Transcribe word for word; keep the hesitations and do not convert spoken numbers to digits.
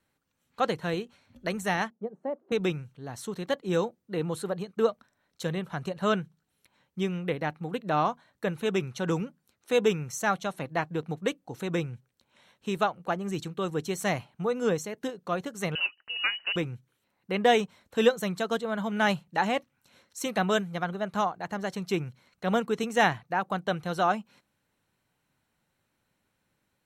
Có thể thấy, đánh giá, nhận xét, phê bình là xu thế tất yếu để một sự vật hiện tượng trở nên hoàn thiện hơn. Nhưng để đạt mục đích đó, cần phê bình cho đúng, phê bình sao cho phải đạt được mục đích của phê bình. Hy vọng qua những gì chúng tôi vừa chia sẻ, mỗi người sẽ tự có ý thức rèn luyện bình. Đến đây, thời lượng dành cho câu chuyện văn hôm nay đã hết. Xin cảm ơn nhà văn Nguyễn Văn Thọ đã tham gia chương trình. Cảm ơn quý thính giả đã quan tâm theo dõi.